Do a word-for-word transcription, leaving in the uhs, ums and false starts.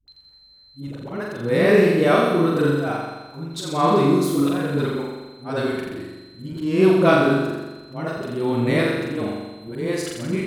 இந்த பணத்தை வேற எங்கேயாவது கொடுத்துருந்தா கொஞ்சமாவது யூஸ்ஃபுல்லாக இருந்திருக்கும். அதை விட்டுட்டு இங்கேயே உட்கார்ந்து பணத்தையும் நேரத்தையும் வேஸ்ட் பண்ணிட்டு